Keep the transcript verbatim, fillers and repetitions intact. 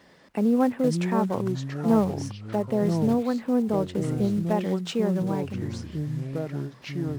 Anyone who has traveled knows that there is no one who indulges in better cheer than wagoners.